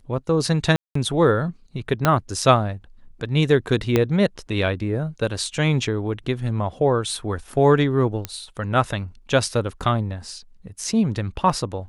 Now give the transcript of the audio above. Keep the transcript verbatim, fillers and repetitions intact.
What those intentions were, he could not decide, but neither could he admit the idea that a stranger would give him a horse worth forty rubles for nothing, just out of kindness. It seemed impossible.